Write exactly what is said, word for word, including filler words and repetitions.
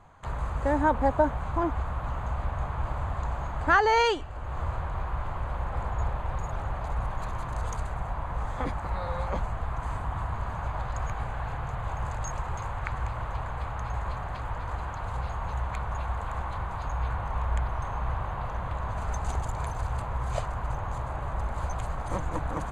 Go help Peppa. Come on. Callie!